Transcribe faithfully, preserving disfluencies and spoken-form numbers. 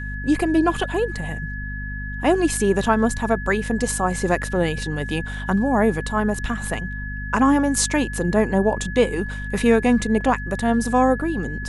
you can be not at home to him. I only see that I must have a brief and decisive explanation with you, and moreover time is passing, and I am in straits and don't know what to do if you are going to neglect the terms of our agreement."